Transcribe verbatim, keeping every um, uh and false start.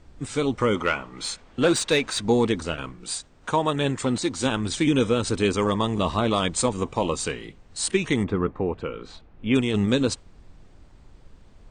Fill programs. Low-stakes board exams. Common entrance exams for universities are among the highlights of the policy. Speaking to reporters, Union Minister